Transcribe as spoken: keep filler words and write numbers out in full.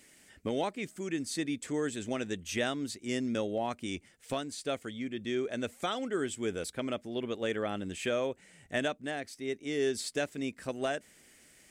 Milwaukee Food and City Tours is one of the gems in Milwaukee. Fun stuff for you to do. And the founder is with us coming up a little bit later on in the show. And up next, it is Stephanie Collette.